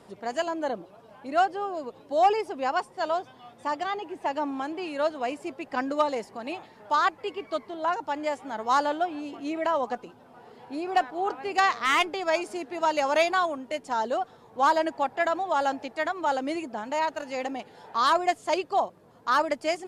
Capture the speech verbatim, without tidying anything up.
ప్రజలందరం ఈరోజు పోలీసు వ్యవస్థలో సగానికి సగం మంది ఈరోజు వైసీపీ కండువాలు వేసుకొని పార్టీకి తొత్తుల్లాగా పనిచేస్తున్నారు. వాళ్ళల్లో ఈ ఈవిడ ఒకటి. ఈవిడ పూర్తిగా యాంటీ వైసీపీ వాళ్ళు ఎవరైనా ఉంటే చాలు వాళ్ళని కొట్టడము, వాళ్ళని తిట్టడం, వాళ్ళ మీదకి దండయాత్ర చేయడమే. ఆవిడ సైకో. ఆవిడ చేసిన